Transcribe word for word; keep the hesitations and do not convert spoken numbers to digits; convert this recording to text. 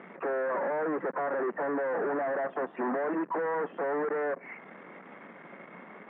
que hoy se está realizando un abrazo simbólico sobre